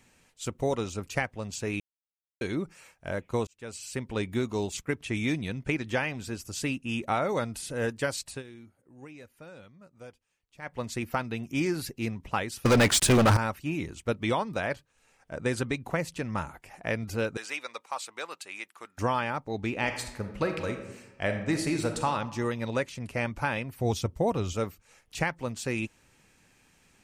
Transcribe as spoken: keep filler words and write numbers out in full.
supporters of chaplaincy do. Uh, of course, just simply Google Scripture Union. Peter James is the C E O, and uh, just to reaffirm that chaplaincy funding is in place for the next two and a half years. But beyond that, uh, there's a big question mark, and uh, there's even the possibility it could dry up or be axed completely. And this is a time during an election campaign for supporters of chaplaincy